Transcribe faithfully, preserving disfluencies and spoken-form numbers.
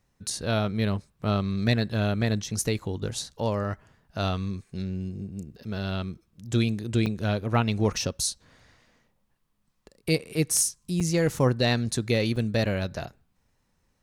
um, you know, um, manage, uh, managing stakeholders or um, um, doing doing uh, running workshops. It, it's easier for them to get even better at that.